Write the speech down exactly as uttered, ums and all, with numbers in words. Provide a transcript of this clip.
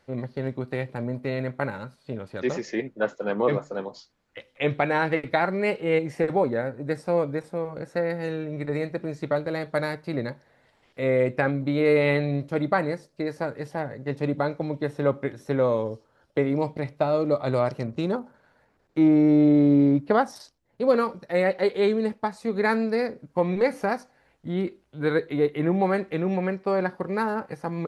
Me imagino que ustedes también tienen empanadas, ¿sí, no es Sí, sí, cierto? sí, las tenemos, Em- las tenemos. Empanadas de carne eh, y cebolla. De eso, de eso, ese es el ingrediente principal de las empanadas chilenas. Eh, también choripanes, que, esa, esa, que el choripán como que se lo, pre- se lo pedimos prestado lo- a los argentinos. ¿Y qué más? Y bueno, eh, hay, hay un espacio grande con mesas y, de re- y en un momento, en un momento de la jornada esas